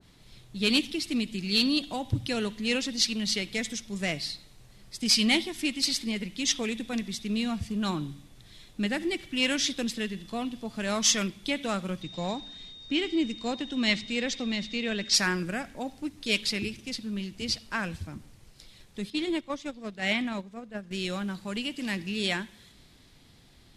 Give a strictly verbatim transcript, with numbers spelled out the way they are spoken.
Γεννήθηκε στη Μυτιλήνη, όπου και ολοκλήρωσε τις γυμνασιακές του σπουδές. Στη συνέχεια φοιτήσε στην Ιατρική Σχολή του Πανεπιστημίου Αθηνών. Μετά την εκπλήρωση των στρατιωτικών του υποχρεώσεων και το αγροτικό, πήρε την ειδικότητα του μεευτήρα στο Μεευτήριο Αλεξάνδρα, όπου και εξελίχθηκε σε επιμελητής Α. Το χίλια εννιακόσια ογδόντα ένα ογδόντα δύο αναχωρεί για την Αγγλία